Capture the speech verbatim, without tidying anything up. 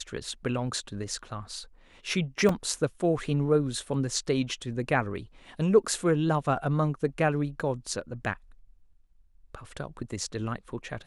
mistress belongs to this class. She jumps the fourteen rows from the stage to the gallery and looks for a lover among the gallery gods at the back. Puffed up with this delightful chatter,